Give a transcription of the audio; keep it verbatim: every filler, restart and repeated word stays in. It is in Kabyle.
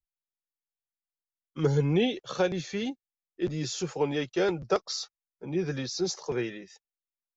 Mhenni Xalifi i d-yessufɣen yakan ddeqs n yidlisen s teqbaylit.